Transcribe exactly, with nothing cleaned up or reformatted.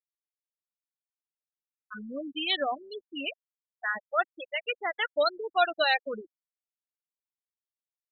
আঙুল দিয়ে রং মিশিয়ে তারপর সেটাকে ছাটা বন্ধ করো দয়া করে।